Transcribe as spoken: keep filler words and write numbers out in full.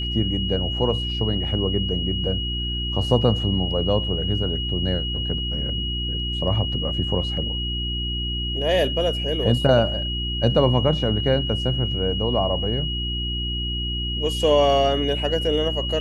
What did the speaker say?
كتير جدا، وفرص الشوبينج حلوه جدا جدا، خاصه في الموبايلات والاجهزه الالكترونيه وكده يعني. بصراحه بتبقى في فرص حلوه. لا هي البلد حلوة انت الصراحة. انت ما فكرتش قبل كده انت تسافر دوله عربيه؟ بص هو من الحاجات اللي انا فكرت